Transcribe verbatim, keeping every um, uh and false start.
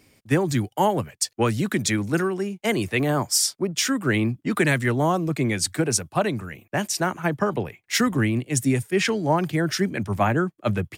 They'll do all of it, while you can do literally anything else. With TruGreen, you can have your lawn looking as good as a putting green. That's not hyperbole. TruGreen is the official lawn care treatment provider of the P